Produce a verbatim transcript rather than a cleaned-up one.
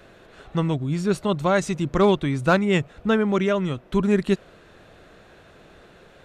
На многу известно дваесет и првото издание на меморијалниот турнир ќе